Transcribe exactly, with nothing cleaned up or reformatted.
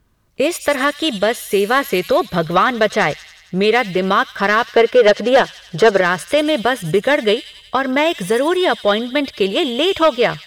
इस तरह की बस सेवा से तो भगवान बचाए, मेरा दिमाग खराब करके रख दिया जब रास्ते में बस बिगड़ गई और मैं एक ज़रूरी अपॉइंटमेंट के लिए लेट हो गया।